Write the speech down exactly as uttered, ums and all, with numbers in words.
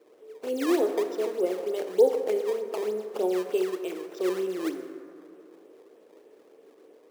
He knew a person who has met both Alvin Tan Cheong Kheng and Sonny Liew.